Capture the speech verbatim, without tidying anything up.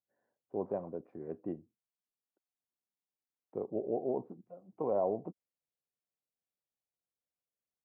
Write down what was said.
做这样的决定。对，我我我对啊，我不